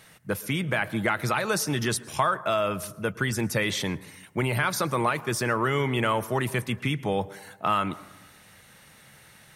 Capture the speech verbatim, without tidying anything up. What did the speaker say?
the feedback you got, because I listened to just part of the presentation. When you have something like this in a room, you know, forty, fifty people, um,